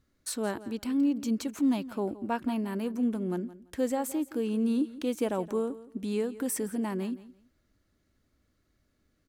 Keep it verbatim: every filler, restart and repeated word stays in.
श'आ बिथांनि दिन्थिफुंनायखौ बाख्नायनानै बुंदोंमोन, थोजासे गैयैनि गेजेरावबो, बियो गोसो होनानै